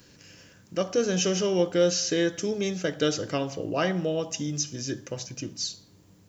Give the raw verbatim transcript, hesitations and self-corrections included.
Doctors and social workers say two main factors account for why more teens visit prostitutes